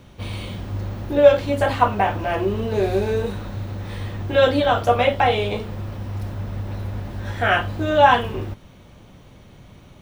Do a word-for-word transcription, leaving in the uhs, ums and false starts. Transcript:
เลือกที่จะทำแบบนั้นหรือเลือกที่เราจะไม่ไปหาเพื่อน